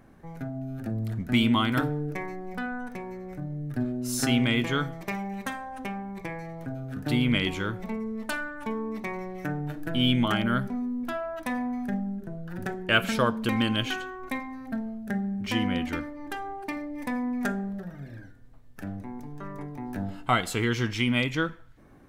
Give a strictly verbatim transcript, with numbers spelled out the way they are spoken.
B minor, C major, D major, E minor, F sharp diminished, G major. All right, so here's your G major.